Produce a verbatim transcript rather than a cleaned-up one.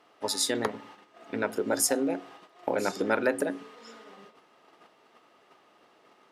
posición en, en la primera celda o en la primera letra.